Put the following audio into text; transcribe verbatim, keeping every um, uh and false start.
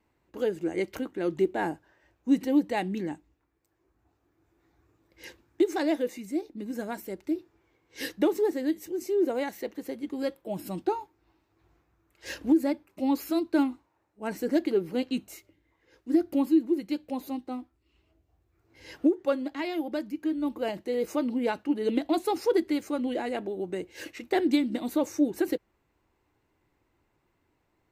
preuves là, les trucs là au départ, vous étiez, vous étiez amis là. Il fallait refuser, mais vous avez accepté. Donc, si vous, si vous avez accepté, ça veut dire que vous êtes consentant. Vous êtes consentant. Voilà, c'est ça qui est le vrai hit. Vous êtes consentant, vous étiez consentant. Vous prenez, Aya Robert dit que non, que un téléphone où il y a tout dedans. Mais on s'en fout des téléphones où il y a Aya Robert. Je t'aime bien, mais on s'en fout. Ça, c'est